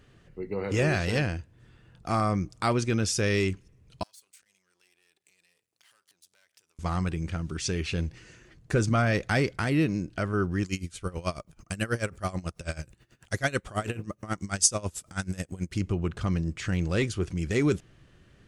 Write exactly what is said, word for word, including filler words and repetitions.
We go ahead. Yeah, yeah. Um, I was gonna say also training related, and it harkens back to the vomiting conversation, because my I I didn't ever really throw up. I never had a problem with that. I kind of prided myself on that when people would come and train legs with me, they would